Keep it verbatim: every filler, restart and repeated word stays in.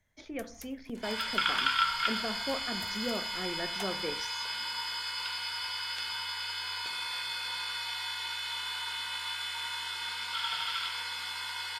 Lluosi rhifau cyfan yn fath o adio ailadroddus.